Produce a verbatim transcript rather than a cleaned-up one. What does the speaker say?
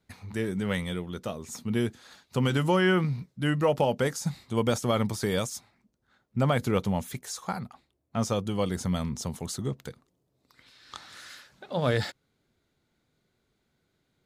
det, det var inget roligt alls. Men det, Tommy, du var ju du är bra på Apex. Du var bäst i världen på C S. När märkte du att du var en fixstjärna? Alltså att du var liksom en som folk såg upp till. Oj.